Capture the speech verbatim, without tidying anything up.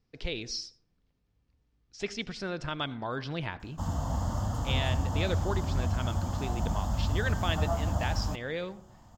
the case, sixty percent of the time I'm marginally happy, and the other forty percent of the time I'm completely demolished. And you're going to find that in that scenario,